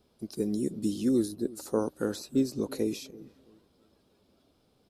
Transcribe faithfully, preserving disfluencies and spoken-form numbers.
It can be used for precise location.